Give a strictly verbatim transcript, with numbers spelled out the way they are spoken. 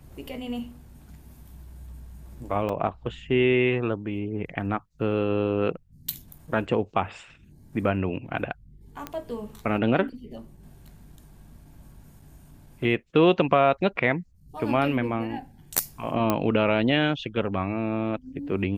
weekend ini? Kalau aku sih lebih enak ke Ranca Upas di Bandung ada. Apa tuh? Pernah denger? Ngapain ke situ? Itu tempat ngecamp, Oh, cuman ngecamp memang juga. eh, udaranya seger banget, itu Hmm, dingin.